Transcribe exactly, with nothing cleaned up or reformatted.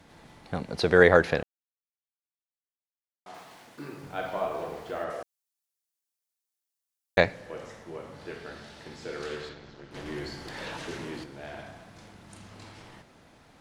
Um, it's a very hard finish. I bought a little jar. Okay. What's, what different considerations we can use, we can use in that?